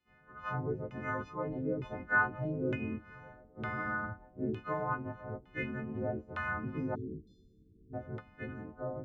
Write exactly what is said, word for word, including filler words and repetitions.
โดยจะมาช่วยในเรื่องของการให้เงินหนึ่งก้อนนะครับเป็นเงินเดือนสามเดือนนะครับเป็นเงินก้อน